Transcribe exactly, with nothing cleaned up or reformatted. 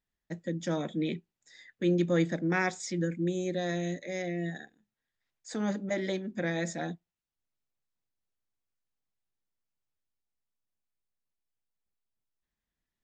sette giorni, quindi poi fermarsi, dormire, e sono belle imprese.